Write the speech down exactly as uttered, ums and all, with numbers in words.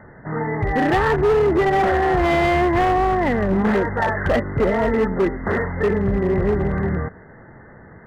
Радует мы так хотели быть пустыми.